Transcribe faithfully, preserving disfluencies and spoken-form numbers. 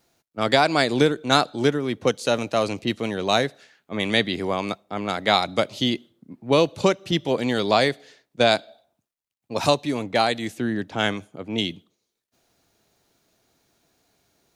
Now, God might lit- not literally put seven thousand people in your life. I mean, maybe he will. I'm not, I'm not God. But he will put people in your life that will help you and guide you through your time of need.